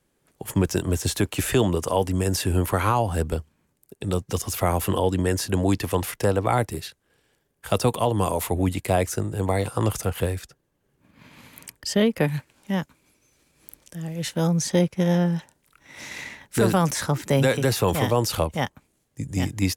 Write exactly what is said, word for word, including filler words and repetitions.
Of met een, met een stukje film, dat al die mensen hun verhaal hebben. En dat, dat het verhaal van al die mensen de moeite van het vertellen waard is. Het gaat ook allemaal over hoe je kijkt en, en waar je aandacht aan geeft. Zeker, ja. Daar is wel een zekere verwantschap, denk daar, ik. Daar is wel een ja. verwantschap. Ja. Die, die, ja. die,